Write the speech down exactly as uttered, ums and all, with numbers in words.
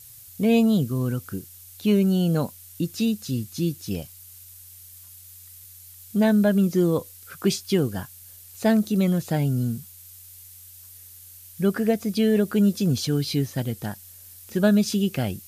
ゼロにーごーろく きゅうにーのいちいちいちいち へ。難波水夫副市長がさんきめの再任。ろくがつじゅうろくにちに召集された燕市議会